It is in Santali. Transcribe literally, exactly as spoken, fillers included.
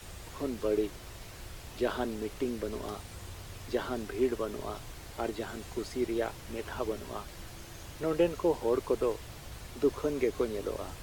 ᱠᱷᱚᱱ ᱵᱟᱹᱲᱤᱡ ᱡᱟᱦᱟᱱ ᱢᱤᱴᱤᱝ ᱵᱟᱹᱱᱩᱜᱼᱟ, ᱡᱟᱦᱟᱱ ᱵᱷᱤᱲ ᱵᱟᱹᱱᱩᱜᱼᱟ ᱟᱨ ᱡᱟᱦᱟᱱ ᱠᱩᱥᱤ ᱨᱮᱭᱟᱜ ᱢᱮᱫᱦᱟ ᱵᱟᱹᱱᱩᱜᱼᱟ᱾ ᱱᱚᱸᱰᱮᱱ ᱠᱚ ᱦᱚᱲ ᱠᱚᱫᱚ ᱫᱩᱠᱷᱟᱹᱱ ᱜᱮᱠᱚ ᱧᱮᱞᱚᱜᱼᱟ᱾